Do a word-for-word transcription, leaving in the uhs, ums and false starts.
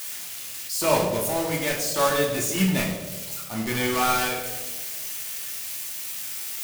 So, before we get started this evening, I'm going to uh,